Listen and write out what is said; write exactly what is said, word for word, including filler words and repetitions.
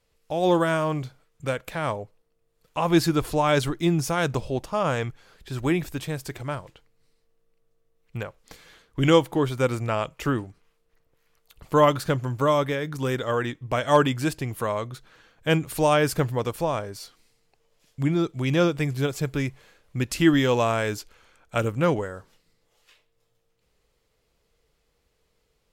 all around that cow. Obviously the flies were inside the whole time, just waiting for the chance to come out. No. We know, of course, that that is not true. Frogs come from frog eggs laid already by already existing frogs, and flies come from other flies. We know, we know that things do not simply materialize out of nowhere.